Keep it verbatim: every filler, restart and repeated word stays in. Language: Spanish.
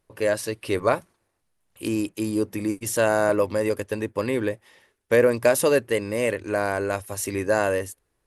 que hace es que va y, y utiliza los medios que estén disponibles, pero en caso de tener la- las facilidades